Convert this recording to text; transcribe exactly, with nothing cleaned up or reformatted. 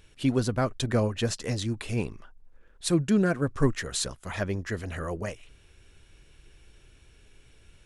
He was about to go just as you came, so do not reproach yourself for having driven her away.